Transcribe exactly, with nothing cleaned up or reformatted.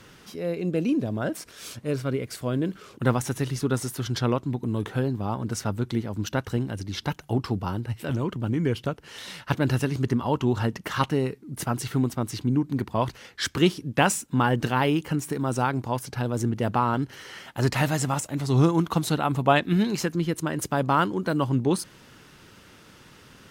in Berlin damals, das war die Ex-Freundin, und da war es tatsächlich so, dass es zwischen Charlottenburg und Neukölln war, und das war wirklich auf dem Stadtring, also die Stadtautobahn, da ist eine Autobahn in der Stadt, hat man tatsächlich mit dem Auto halt Karte zwanzig, fünfundzwanzig Minuten gebraucht, sprich das mal drei, kannst du immer sagen, brauchst du teilweise mit der Bahn, also teilweise war es einfach so, und kommst du heute Abend vorbei, ich setze mich jetzt mal in zwei Bahnen und dann noch einen Bus.